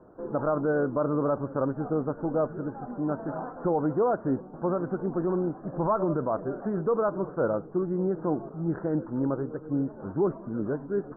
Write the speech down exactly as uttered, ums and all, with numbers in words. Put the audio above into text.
Naprawdę bardzo dobra atmosfera. Myślę, że to jest zasługa przede wszystkim naszych czołowych działaczy. Poza wysokim poziomem i powagą debaty, tu jest dobra atmosfera. Tu ludzie nie są niechętni, nie ma takiej złości w ludziach. To jest